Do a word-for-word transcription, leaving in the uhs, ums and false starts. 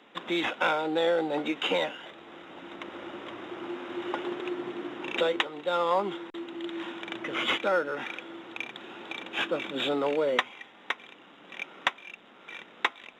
Put these on there, and then you can't tighten them down because the starter stuff is in the way.